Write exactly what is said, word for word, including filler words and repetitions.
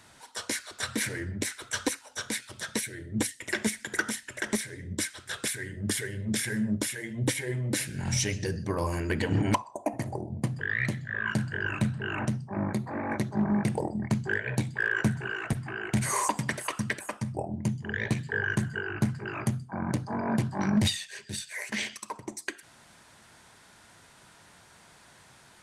Change, change, change, change, change, change, change, change. Now shake that bro and make it.